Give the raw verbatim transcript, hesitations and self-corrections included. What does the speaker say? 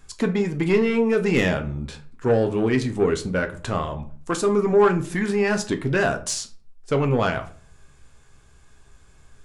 This could be the beginning of the end, drawled a lazy voice in back of Tom, for some of the more enthusiastic cadets. Someone laughed.